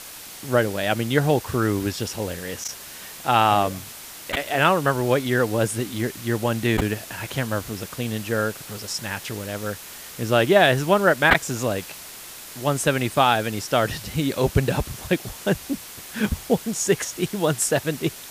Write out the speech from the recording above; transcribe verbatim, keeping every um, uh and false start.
right away. I mean, your whole crew was just hilarious. Um, and I don't remember what year it was that your your one dude, I can't remember if it was a clean and jerk, if it was a snatch or whatever. He's like, yeah, his one rep max is like one seventy-five, and he started, he opened up like one, one sixty, one seventy.